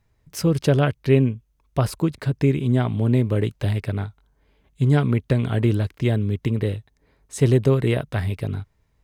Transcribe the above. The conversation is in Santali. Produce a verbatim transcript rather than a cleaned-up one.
ᱵᱚᱛᱥᱚᱨ ᱪᱟᱞᱟᱜ ᱴᱨᱮᱱ ᱯᱟᱹᱥᱠᱩᱡ ᱠᱷᱟᱹᱛᱤᱨ ᱤᱧᱟᱹᱜ ᱢᱚᱱᱮ ᱵᱟᱹᱲᱤᱡ ᱛᱟᱦᱮᱸ ᱠᱟᱱᱟ ᱾ ᱤᱧᱟᱹᱜ ᱢᱤᱫᱴᱟᱝ ᱟᱹᱰᱤ ᱞᱟᱹᱠᱛᱤᱭᱟᱱ ᱢᱤᱴᱤᱝ ᱨᱮ ᱥᱮᱞᱮᱫᱚᱜ ᱨᱮᱭᱟᱜ ᱛᱟᱦᱮᱸ ᱠᱟᱱᱟ ᱾